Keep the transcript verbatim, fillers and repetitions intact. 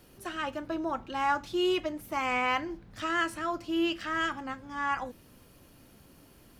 จ่ายกันไปหมดแล้วที่เป็นแสนค่าเช่าที่ค่าพนักงานโอ้